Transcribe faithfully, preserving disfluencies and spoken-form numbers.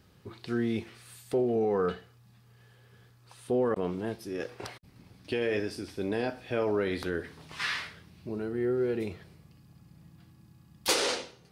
three, four. Four of them, that's it. Okay, this is the Nap Hellraiser. Whenever you're ready.